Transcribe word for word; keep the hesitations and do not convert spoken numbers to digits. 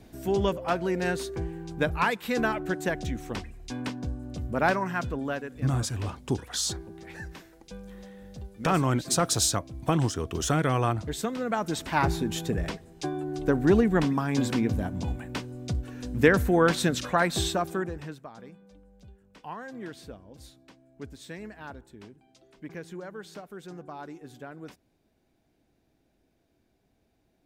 full of ugliness that I cannot protect you from. But I don't have to let it in. Naisella turvassa. Taannoin Saksassa vanhus joutui sairaalaan. There's something about this passage today that really reminds me of that moment. Therefore, since Christ suffered in his body, arm yourselves with the same attitude, because whoever suffers in the body is done with